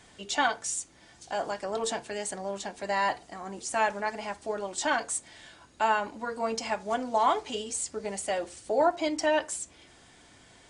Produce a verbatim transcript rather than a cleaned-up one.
chunks, uh, like a little chunk for this and a little chunk for that on each side. We're not going to have four little chunks. Um, we're going to have one long piece. We're going to sew four pin tucks